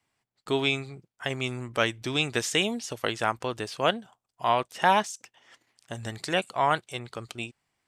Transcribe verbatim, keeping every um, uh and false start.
going, I mean, by doing the same. So for example, this one, all task, and then click on incomplete.